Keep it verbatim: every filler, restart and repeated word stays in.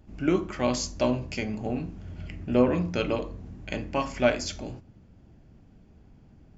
Blue Cross Thong Kheng Home Lorong Telok and Pathlight School